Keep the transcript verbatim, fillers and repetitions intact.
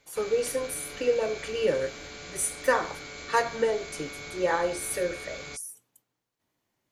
For reasons still unclear, the staff had melted the ice surface.